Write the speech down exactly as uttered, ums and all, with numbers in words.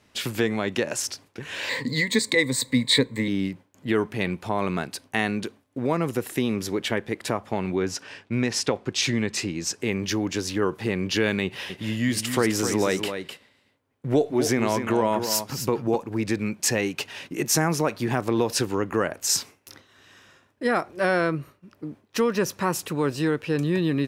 for being my guest. You just gave a speech at the European Parliament, and one of the themes which I picked up on was missed opportunities in Georgia's European journey. You used, you used phrases, phrases like, like what was, what in, was our, in grasp, our grasp, but what we didn't take. It sounds like you have a lot of regrets. Yeah, um, Georgia's path towards European Union